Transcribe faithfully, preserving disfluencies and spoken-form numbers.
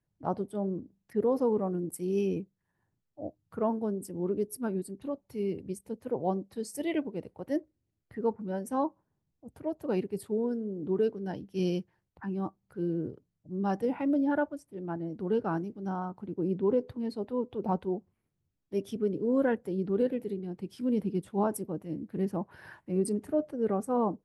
나도 좀 들어서 그러는지 어, 그런 건지 모르겠지만 요즘 트로트, 미스터 트롯 일, 이, 삼을 보게 됐거든? 그거 보면서 어, 트로트가 이렇게 좋은 노래구나. 이게 당연, 그 엄마들, 할머니, 할아버지들만의 노래가 아니구나. 그리고 이 노래 통해서도 또 나도 내 기분이 우울할 때 이 노래를 들으면 되게 기분이 되게 좋아지거든. 그래서 요즘 트로트 들어서